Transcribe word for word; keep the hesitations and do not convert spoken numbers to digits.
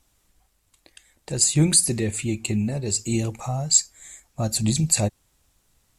Das jüngste der vier Kinder des Ehepaars war zu diesem Zeitpunkt